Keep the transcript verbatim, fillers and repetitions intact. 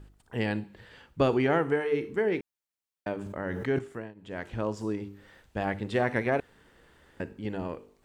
And but we are very, very excited to have our good friend Jack Helsley back. And Jack, I got to, you know,